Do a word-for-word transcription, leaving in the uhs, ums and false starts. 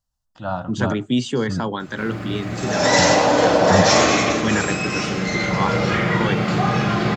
Claro, Un claro. sacrificio es Sí, aguantar a los clientes y también tener buena reputación en tu trabajo, ¿no? Oye,